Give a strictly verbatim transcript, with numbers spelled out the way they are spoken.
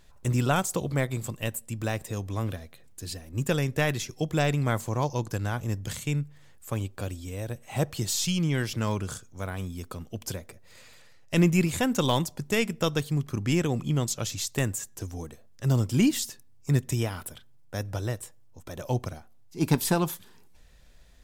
En die laatste opmerking van Ed, die blijkt heel belangrijk te zijn. Niet alleen tijdens je opleiding, maar vooral ook daarna in het begin van je carrière heb je seniors nodig waaraan je je kan optrekken. En in dirigentenland betekent dat dat je moet proberen om iemands assistent te worden. En dan het liefst in het theater, bij het ballet of bij de opera. Ik heb zelf